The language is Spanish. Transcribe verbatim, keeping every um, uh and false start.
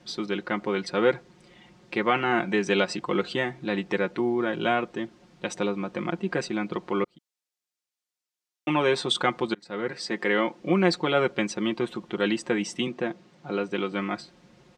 filósofos del campo del saber, que van a, desde la psicología, la literatura, el arte, hasta las matemáticas y la antropología. En uno de esos campos del saber se creó una escuela de pensamiento estructuralista distinta a las de los demás.